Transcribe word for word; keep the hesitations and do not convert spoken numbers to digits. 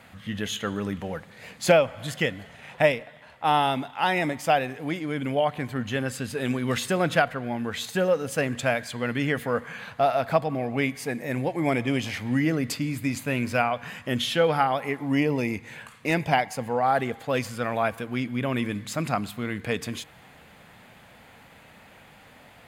you just are really bored. So, just kidding. Hey, um, I am excited. We, we've been walking through Genesis, and we, we're still in chapter one. We're still at the same text. We're going to be here for a, a couple more weeks, and, and what we want to do is just really tease these things out and show how it really impacts a variety of places in our life that we, we don't even, sometimes we don't even pay attention to.